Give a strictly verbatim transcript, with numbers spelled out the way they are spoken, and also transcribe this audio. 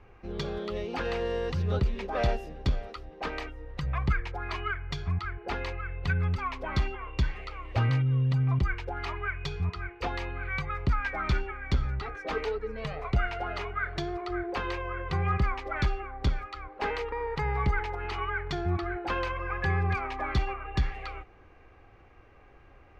Yeah, yeah, she gon' keep passing. Extraordinaire.